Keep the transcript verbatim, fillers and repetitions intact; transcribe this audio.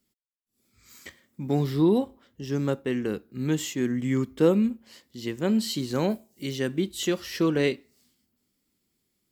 Bonjour, je m'appelle Monsieur Liu Tom, j'ai vingt-six ans et j'habite sur Cholet.